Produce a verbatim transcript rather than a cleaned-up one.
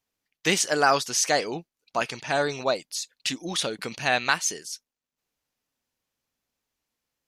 This allows the scale, by comparing weights, to also compare masses.